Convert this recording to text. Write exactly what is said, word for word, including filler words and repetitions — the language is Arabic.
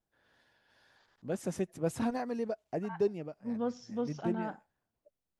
بس يا ستي، بس هنعمل ايه بقى؟ ادي الدنيا بقى يعني، بص دي بص الدنيا. انا